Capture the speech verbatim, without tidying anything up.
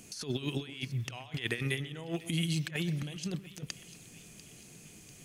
absolutely dogged. And, and you know, you, you mentioned the, the